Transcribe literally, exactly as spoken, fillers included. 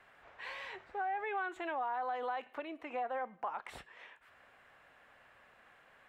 So every once in a while, I like putting together a box